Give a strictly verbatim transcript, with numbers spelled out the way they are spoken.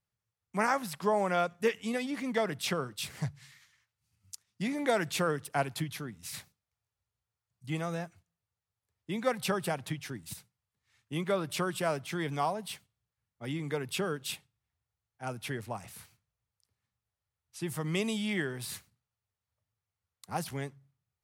when I was growing up, you know, you can go to church. You can go to church out of two trees. Do you know that? You can go to church out of two trees. You can go to church out of the tree of knowledge, or you can go to church out of the tree of life. See, for many years, I just went